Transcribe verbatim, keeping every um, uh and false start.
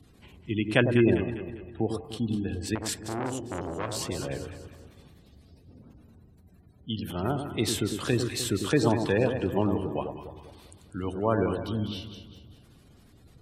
et les Chaldéens pour qu'ils exposent au roi ses rêves. Ils vinrent et se, pré se présentèrent devant le roi. Le roi leur dit